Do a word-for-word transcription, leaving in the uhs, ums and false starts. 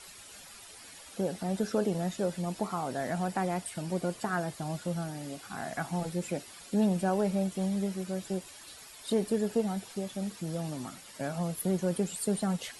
对，反正就说里面是有什么不好的，然后大家全部都炸了小红书上的女孩，然后就是因为你知道卫生巾就是说是是就是非常贴身体用的嘛，然后所以说就是就像